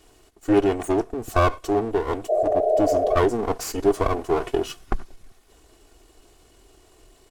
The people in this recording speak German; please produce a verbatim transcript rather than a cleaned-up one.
Für den roten Farbton der Endprodukte sind Eisenoxide verantwortlich.